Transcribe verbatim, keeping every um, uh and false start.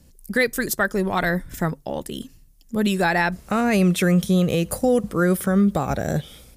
grapefruit sparkling water from Aldi. What do you got, Ab? I am drinking a cold brew from Bada.